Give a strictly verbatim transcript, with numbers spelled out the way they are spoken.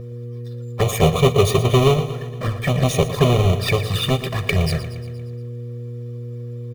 Assez après que Cédric, il publie sa première note scientifique à quinze ans.